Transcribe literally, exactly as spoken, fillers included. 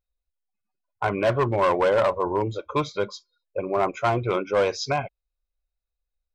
I'm never more aware of a room's acoustics than when I'm trying to enjoy a snack.